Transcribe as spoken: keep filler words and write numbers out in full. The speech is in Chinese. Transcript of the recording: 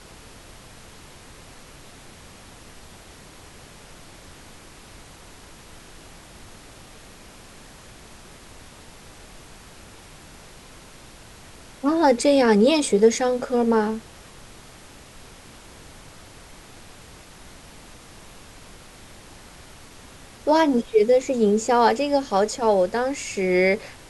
哦，这样你也学的商科吗？哇，你学的是营销啊，这个好巧！我当时